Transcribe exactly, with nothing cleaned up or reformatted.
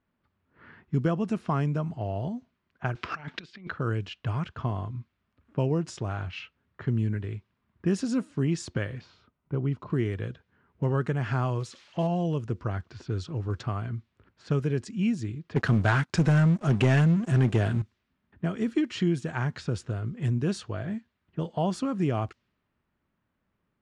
You'll be able to find them all at practicingcourage.com forward slash community. This is a free space that we've created where we're going to house all of the practices over time so that it's easy to come back to them again and again. Now, if you choose to access them in this way, you'll also have the option